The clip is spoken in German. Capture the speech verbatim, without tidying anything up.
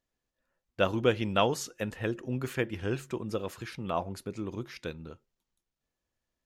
Darüber hinaus enthält ungefähr die Hälfte unserer frischen Nahrungsmittel Rückstände.